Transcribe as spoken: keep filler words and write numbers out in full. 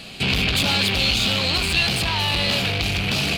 Transmission lost in time.